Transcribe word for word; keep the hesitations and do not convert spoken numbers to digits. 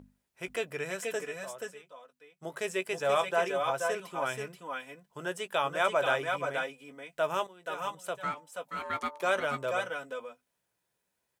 हिक गृहस्थ गृहस्थ जे तौर ते मूंखे जेके जवाबदारियूं हासिल थियूं आहिनि हुन जी कामयाब अदायगी में तव्हां तव्हां सफ़र कर रहंदव।